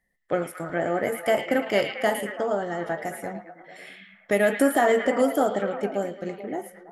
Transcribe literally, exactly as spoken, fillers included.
por los corredores, ca- creo que casi toda la vacación. Pero tú sabes, ¿te gusta otro tipo de películas?